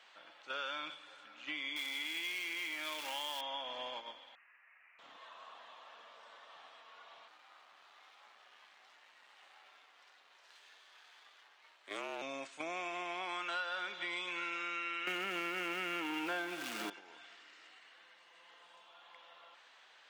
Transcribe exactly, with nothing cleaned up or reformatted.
تفجيرا يوفون بالنذر